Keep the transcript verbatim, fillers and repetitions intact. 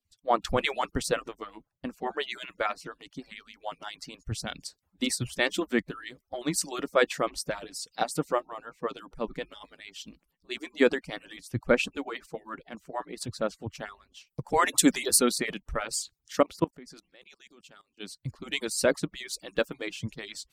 won twenty-one percent of the vote, and former U N Ambassador Nikki Haley won nineteen percent. The substantial victory only solidified Trump's status as the frontrunner for the Republican nomination, leaving the other candidates to question the way forward and form a successful challenge. According to the Associated Press, Trump still faces many legal challenges, including a sex abuse and defamation case